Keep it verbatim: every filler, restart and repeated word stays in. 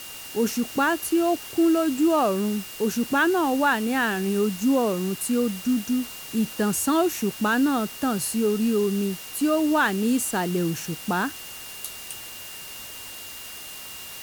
Òṣùpá tí ó kún lójú ọ̀run. Òṣùpá náà wà ní àárín ojú ọ̀run tí ó dúdú. Ìtànṣán òṣùpá náà tàn sí orí omi tí ó wà ní ìsàlẹ̀ òṣùpá.